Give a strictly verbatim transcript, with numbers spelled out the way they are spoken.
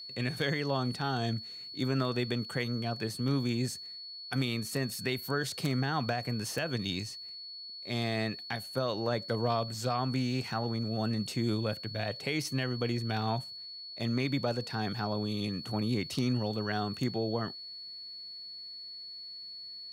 in a very long time, even though they've been cranking out these movies. I mean, since they first came out back in the seventies. And I felt like the Rob Zombie Halloween one and two left a bad taste in everybody's mouth. And maybe by the time Halloween twenty eighteen rolled around, people weren't